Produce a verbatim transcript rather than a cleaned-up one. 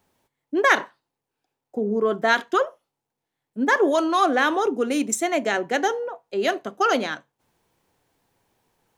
Ndar ko wuro dartol. Ndar wonno laamorgo leydi Sénégal gadanno e yonta kolonyal.